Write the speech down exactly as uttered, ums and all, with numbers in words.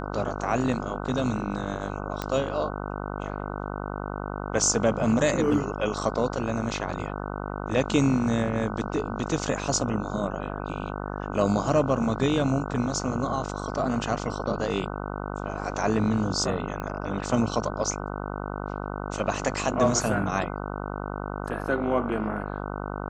اقدر اتعلم او كده من من اخطائي اه يعني، بس ببقى مراقب مم. ال- الخطوات اللي انا ماشي عليها. لكن آه، بت- بتفرق حسب المهارة يعني. لو مهارة برمجية ممكن مثلا اقع في خطأ انا مش عارف الخطأ ده ايه، فهتعلم منه ازاي اه يعني؟ انا مش فاهم الخطأ اصلا، فبحتاج حد اه مثلا معايا. فتحتاج موجه معاك.